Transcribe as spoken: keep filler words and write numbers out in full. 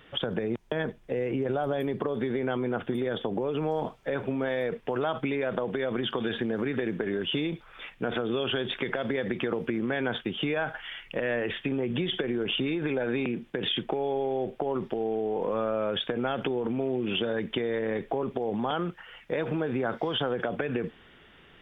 είναι. Η Ελλάδα είναι η πρώτη δύναμη ναυτιλίας στον κόσμο. Έχουμε πολλά πλοία τα οποία βρίσκονται στην ευρύτερη περιοχή. Να σας δώσω έτσι και κάποια επικαιροποιημένα στοιχεία. Ε, στην εγγύς περιοχή, δηλαδή Περσικό κόλπο, ε, στενά του Ορμούζ και κόλπο Ομάν, έχουμε διακόσια δεκαπέντε